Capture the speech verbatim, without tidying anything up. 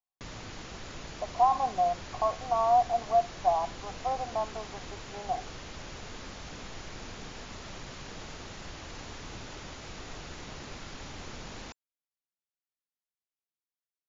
The common names Cortana and Webcraft refer to members of the genus.